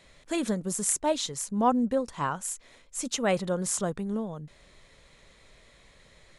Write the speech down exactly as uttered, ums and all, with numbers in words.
Cleveland was a spacious, modern-built house situated on a sloping lawn.